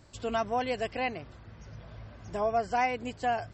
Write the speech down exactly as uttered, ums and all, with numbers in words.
Што на волја да крене, да ова заедница